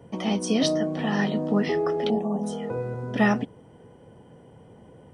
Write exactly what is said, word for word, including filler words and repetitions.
Это одежда про любовь к природе, про